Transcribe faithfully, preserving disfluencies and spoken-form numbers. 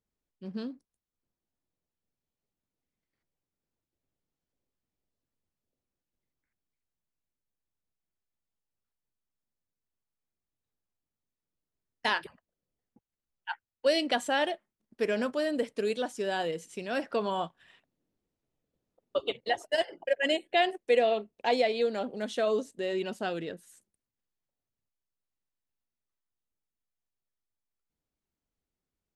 Ujú. Ah, pueden cazar, pero no pueden destruir las ciudades, sino es como que las ciudades permanezcan, pero hay ahí unos, unos shows de dinosaurios.